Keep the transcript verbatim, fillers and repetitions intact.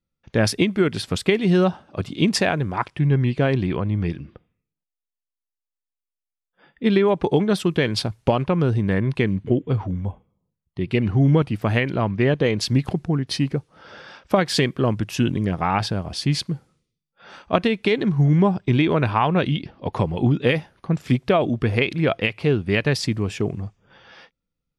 deres indbyrdes forskelligheder og de interne magtdynamikker eleverne imellem. Elever på ungdomsuddannelser bonder med hinanden gennem brug af humor. Det er gennem humor, de forhandler om hverdagens mikropolitikker, for eksempel om betydningen af race og racisme. Og det er gennem humor, eleverne havner i og kommer ud af konflikter og ubehagelige og akavede hverdagssituationer.